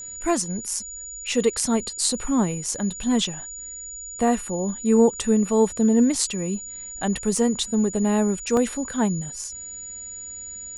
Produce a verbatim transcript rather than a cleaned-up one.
Presents should excite surprise and pleasure. Therefore, you ought to involve them in a mystery and present them with an air of joyful kindness.